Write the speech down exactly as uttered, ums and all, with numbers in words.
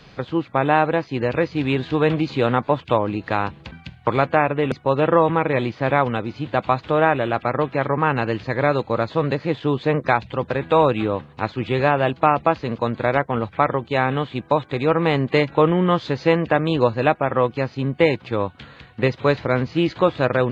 sus palabras y de recibir su bendición apostólica. Por la tarde el obispo de Roma realizará una visita pastoral a la parroquia romana del Sagrado Corazón de Jesús en Castro Pretorio. A su llegada el Papa se encontrará con los parroquianos y posteriormente con unos sesenta amigos de la parroquia sin techo. Después Francisco se reunirá